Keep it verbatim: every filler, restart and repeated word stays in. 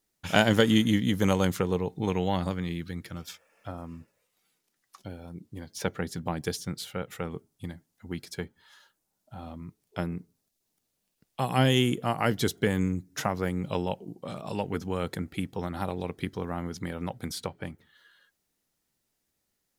Uh, in fact, you, you you've been alone for a little little while, haven't you? You've been kind of um, uh, you know separated by distance for for you know a week or two, um, and I I've just been traveling a lot uh, a lot with work and people, and had a lot of people around with me. I've not been stopping.